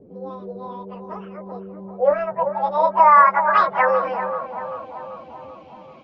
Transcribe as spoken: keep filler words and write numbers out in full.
persona, ok. Y bueno, pues el documento,